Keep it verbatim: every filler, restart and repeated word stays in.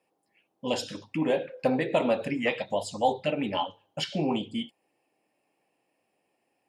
L'estructura també permetria que qualsevol terminal es comuniqui